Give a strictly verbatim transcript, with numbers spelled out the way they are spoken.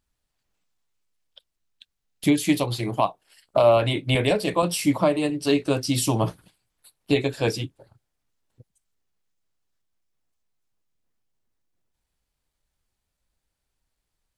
就去中心化。呃，你你有了解过区块链这个技术吗？这个科技？